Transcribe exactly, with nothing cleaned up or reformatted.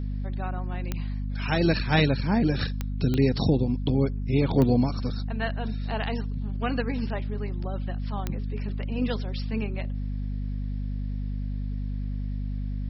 Lord God Almighty. Heilig, heilig, heilig. De leert God om, de Heer God almachtig. And that, um, and I, one of the reasons I really love that song is because the angels are singing it